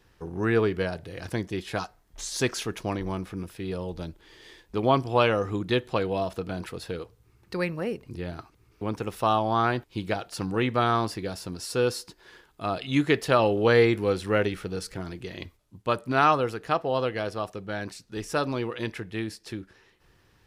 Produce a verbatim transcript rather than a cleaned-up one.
a really bad day. I think they shot six for twenty-one from the field. And the one player who did play well off the bench was who? Dwayne Wade. Yeah. Went to the foul line. He got some rebounds. He got some assists. Uh, you could tell Wade was ready for this kind of game. But now there's a couple other guys off the bench. They suddenly were introduced to